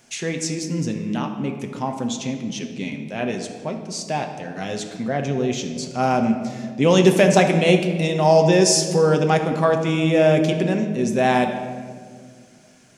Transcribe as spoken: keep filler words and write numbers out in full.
Straight seasons and not make the conference championship game. That is quite the stat there, guys. Congratulations. Um, the only defense I can make in all this for the Mike McCarthy uh, keeping him is that